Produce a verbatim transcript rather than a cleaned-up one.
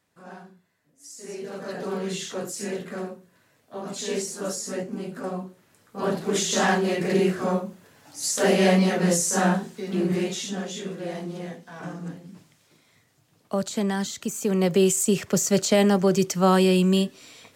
Svetokatolícku cirkev, občestvo svetníkov, odpušťanie gríchov, vstajanie nebesa i večné življenje. Amen. Oče naš, ki si v nebesih, posvečeno bodi tvoje ime,